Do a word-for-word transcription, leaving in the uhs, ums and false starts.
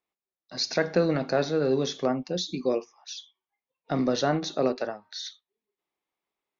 Es tracta d'una casa de dues plantes i golfes, amb vessants a laterals.